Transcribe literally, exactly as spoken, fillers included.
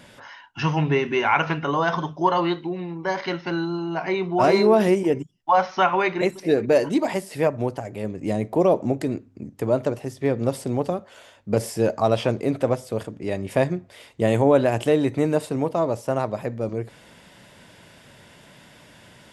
اشوفهم بي- بيعرف انت اللي هو ياخد الكوره ويقوم داخل في اللعيب وايه، ايوه هي دي. وسع واجري. بحس بقى دي بحس فيها بمتعة جامد، يعني الكرة ممكن تبقى انت بتحس فيها بنفس المتعة، بس علشان انت بس واخد يعني فاهم. يعني هو اللي هتلاقي الاتنين نفس المتعة، بس انا بحب امريكا